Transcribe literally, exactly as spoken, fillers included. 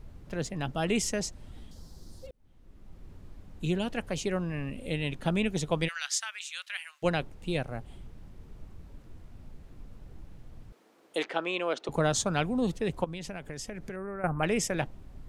otras en las malezas, y las otras cayeron en, en el camino que se comieron las aves y otras en buena tierra. El camino es tu corazón. Algunos de ustedes comienzan a crecer, pero las malezas, las